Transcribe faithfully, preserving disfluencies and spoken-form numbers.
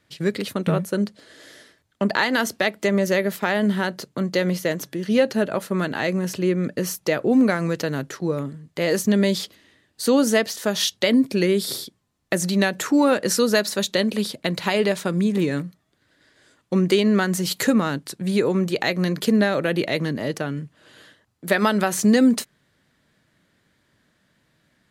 die wirklich von dort mhm. sind. Und ein Aspekt, der mir sehr gefallen hat und der mich sehr inspiriert hat, auch für mein eigenes Leben, ist der Umgang mit der Natur. Der ist nämlich so selbstverständlich, also die Natur ist so selbstverständlich ein Teil der Familie, um den man sich kümmert, wie um die eigenen Kinder oder die eigenen Eltern. Wenn man was nimmt,